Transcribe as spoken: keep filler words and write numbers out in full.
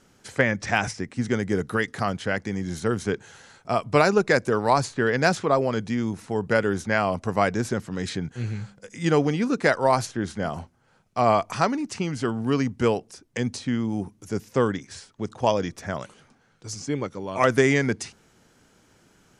fantastic. He's going to get a great contract, and he deserves it. Uh, but I look at their roster, and that's what I want to do for bettors now and provide this information. Mm-hmm. You know, when you look at rosters now, uh, how many teams are really built into the thirties with quality talent? Doesn't seem like a lot. Are they in the t-